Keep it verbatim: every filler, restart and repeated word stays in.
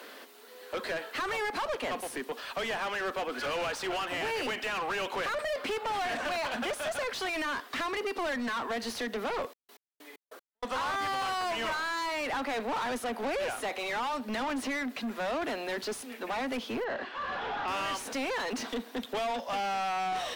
Okay. How many Republicans? A couple people. Oh, yeah, how many Republicans? Oh, I see one hand. Wait, it went down real quick. How many people are... Wait, this is actually not... How many people are not registered to vote? Well, oh, right. Okay, well, I was like, wait yeah. a second. You're all... No one's here can vote, and they're just... Why are they here? I don't um, understand. Well, uh...